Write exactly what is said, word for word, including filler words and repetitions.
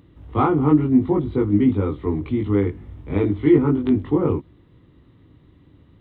five hundred forty-seven meters from Kitwe and three hundred twelve